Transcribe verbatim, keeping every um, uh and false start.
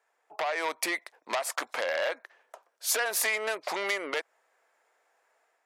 바이오틱 마스크팩, 센스 있는 국민 매